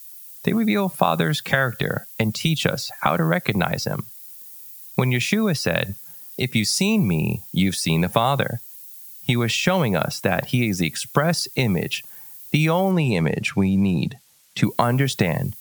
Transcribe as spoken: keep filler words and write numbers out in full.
They reveal Father's character and teach us how to recognize him. When Yeshua said, "If you've seen me, you've seen the Father," he was showing us that he is the express image, the only image we need to understand